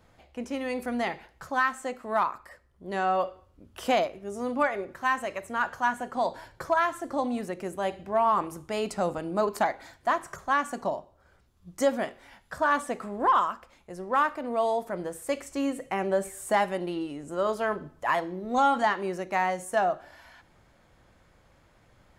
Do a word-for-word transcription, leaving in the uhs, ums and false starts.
Continuing from there, classic rock. No, okay, this is important. Classic, it's not classical. Classical music is like Brahms, Beethoven, Mozart. That's classical. Different. Classic rock is rock and roll from the sixties and the seventies. Those are, I love that music, guys. So